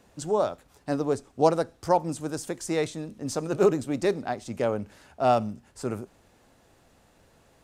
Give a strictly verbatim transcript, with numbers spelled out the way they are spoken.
work. In other words, what are the problems with asphyxiation in some of the buildings? We didn't actually go and um, sort of